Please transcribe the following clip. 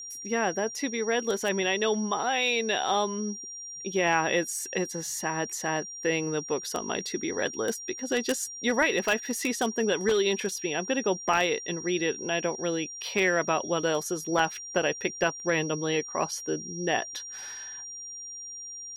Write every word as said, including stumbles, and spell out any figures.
Yeah, that to be read list, I mean, I know mine, um yeah, it's it's a sad, sad thing, the books on my to be read list, because I just you're right, if I p see something that really interests me, I'm gonna go buy it and read it, and I don't really care about what else is left that I picked up randomly across the net.